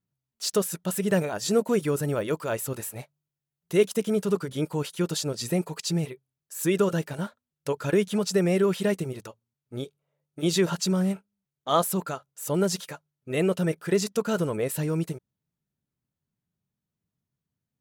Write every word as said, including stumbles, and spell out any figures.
血と酸っぱすぎだが味の濃い餃子にはよく合いそうですね。定期的に届く銀行引き落としの事前告知メール、水道代かなと軽い気持ちでメールを開いてみると、に、にじゅうはちまんえん。ああそうか、そんな時期か。念のためクレジットカードの明細を見てみ